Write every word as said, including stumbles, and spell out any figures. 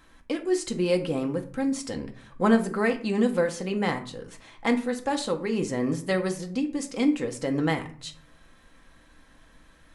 It was to be a game with Princeton, one of the great university matches, and for special reasons there was the deepest interest in the match.